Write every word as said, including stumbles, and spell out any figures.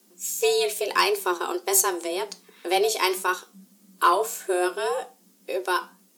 viel, viel einfacher und besser wird, wenn ich einfach aufhöre, über